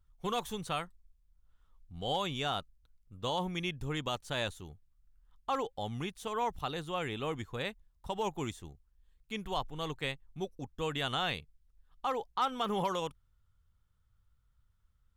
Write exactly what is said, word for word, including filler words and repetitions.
শুনকচোন ছাৰ, মই ইয়াত দহ মিনিট ধৰি বাট চাই আছো আৰু অমৃতসৰৰ ফালে যোৱা ৰে'লৰ বিষয়ে খবৰ কৰিছো, কিন্তু আপোনালোকে মোক উত্তৰ দিয়া নাই আৰু আন মানুহৰ লগত